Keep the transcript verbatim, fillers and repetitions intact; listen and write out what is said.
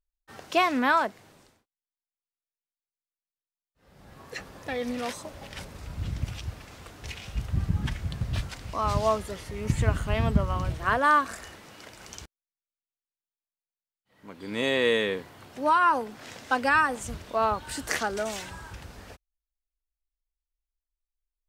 כן, מאוד. די, אני לא יכול. וואו, וואו, זה סיוט של החיים הדבר הזה. הלך? מגניב. וואו, פגז. וואו, פשוט חלום.